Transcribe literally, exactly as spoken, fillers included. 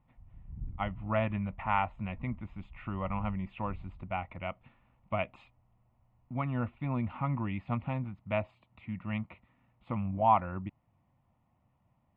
I've read in the past, and I think this is true, I don't have any sources to back it up, but when you're feeling hungry, sometimes it's best to drink some water.